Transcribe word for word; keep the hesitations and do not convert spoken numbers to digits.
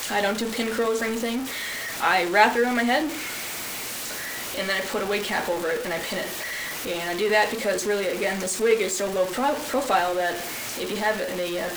I don't do pin curls or anything. I wrap it around my head, and then I put a wig cap over it, and I pin it. And I do that because really, again, this wig is so low pro profile that if you have it in a uh,